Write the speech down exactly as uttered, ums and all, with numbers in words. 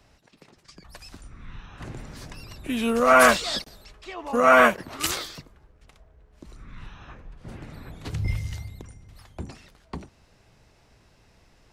He's a rat! Rat!